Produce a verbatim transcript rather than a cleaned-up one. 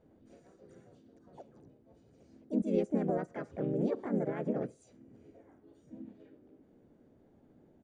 Интересная была сказка, мне понравилась.